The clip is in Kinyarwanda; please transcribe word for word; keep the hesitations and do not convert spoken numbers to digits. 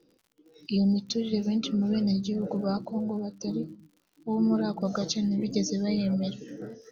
Iyo miturire benshi mu benegihugu ba Congo batari abo muri ako gace ntibigeze bayemera